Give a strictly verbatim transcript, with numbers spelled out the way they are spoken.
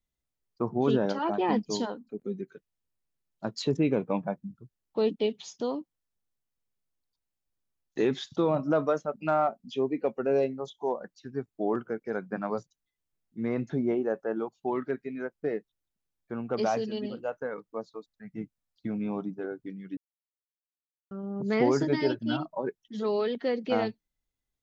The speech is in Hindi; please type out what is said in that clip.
तो हो ठीक जाएगा ठाक या पैकिंग तो अच्छा? तो कोई दिक्कत। अच्छे से ही करता हूँ पैकिंग तो। कोई टिप्स तो। टिप्स तो मतलब बस अपना जो भी कपड़े रहेंगे उसको अच्छे से फोल्ड करके रख देना बस। मेन तो यही रहता है, लोग फोल्ड करके नहीं रखते, फिर उनका बैग जल्दी इसीलिए भर जाता है, उसके बाद सोचते हैं कि क्यों नहीं हो रही जगह, क्यों नहीं हो रही। अ, मैंने फोल्ड सुना करके है रखना कि और रोल करके हाँ। रख